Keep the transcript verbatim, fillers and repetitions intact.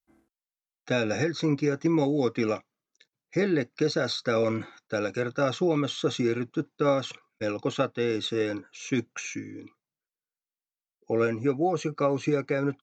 Täällä Helsinki ja Timo Uotila. Hellekesästä on tällä kertaa Suomessa siirrytty taas melko sateiseen syksyyn. Olen jo vuosikausia käynyt